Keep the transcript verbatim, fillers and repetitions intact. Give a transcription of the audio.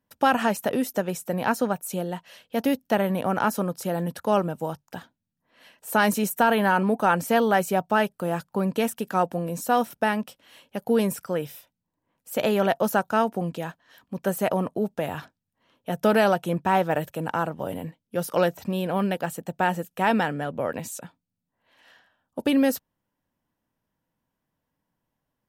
Parhaista ystävistäni asuvat siellä ja tyttäreni on asunut siellä nyt kolme vuotta. Sain siis tarinaan mukaan sellaisia paikkoja kuin keskikaupungin South Bank ja Queens Cliff. Se ei ole osa kaupunkia, mutta se on upea ja todellakin päiväretken arvoinen, jos olet niin onnekas, että pääset käymään Melbourneissa. Opin myös